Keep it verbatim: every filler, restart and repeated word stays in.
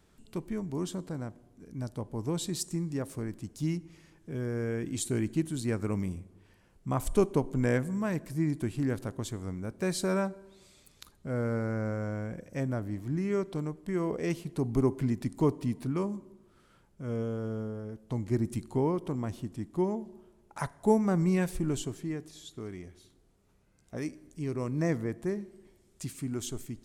το οποίο μπορούσε να, να το αποδώσει στην διαφορετική ε, ιστορική τους διαδρομή. Με αυτό το πνεύμα εκδίδει το χίλια επτακόσια εβδομήντα τέσσερα ε, ένα βιβλίο, το οποίο έχει τον προκλητικό τίτλο, ε, τον κριτικό, τον μαχητικό, «Ακόμα μία φιλοσοφία της ιστορίας». Δηλαδή, ειρωνεύεται τη φιλοσοφική